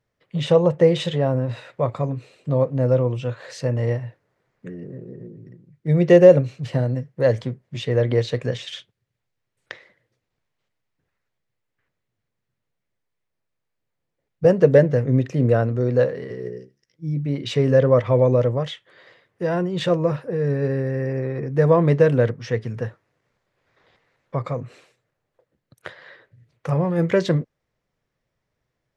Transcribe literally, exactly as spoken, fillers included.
İnşallah değişir yani. Bakalım no neler olacak seneye. Eee, ümit edelim yani belki bir şeyler gerçekleşir. Ben de ben de ümitliyim yani böyle, eee, iyi bir şeyleri var, havaları var. Yani inşallah, eee, devam ederler bu şekilde. Bakalım. Tamam Emreciğim.